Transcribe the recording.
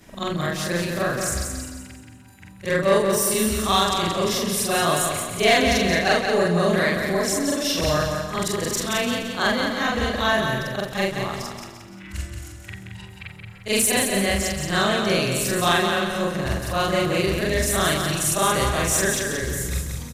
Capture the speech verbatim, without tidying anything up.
On March thirty-first, their boat was soon caught in ocean swells, damaging their outboard motor and forcing them ashore onto the tiny, uninhabited island of Pipelet. They spent the next nine days surviving on coconuts while they waited for their sign to be spotted by search crews.